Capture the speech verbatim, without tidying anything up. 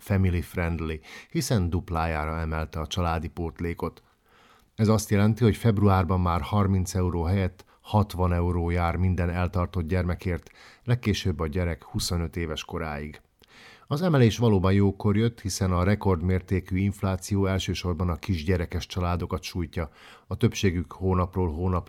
family friendly, hiszen duplájára emelte a családi pótlékot. Ez azt jelenti, hogy februárban már harminc euró helyett hatvan euró jár minden eltartott gyermekért, legkésőbb a gyerek huszonöt éves koráig. Az emelés valóban jókor jött, hiszen a rekordmértékű infláció elsősorban a kisgyerekes családokat sújtja, a többségük hónapról hónapra